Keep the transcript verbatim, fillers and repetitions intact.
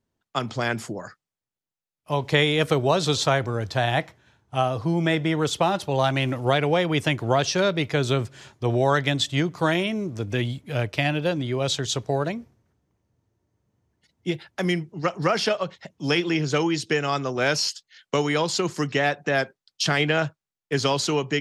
unplanned for. Okay, if it was a cyber attack, uh, who may be responsible? I mean, right away we think Russia because of the war against Ukraine, the, the uh, Canada and the U S are supporting. Yeah, I mean, R- Russia lately has always been on the list, but we also forget that China is also a big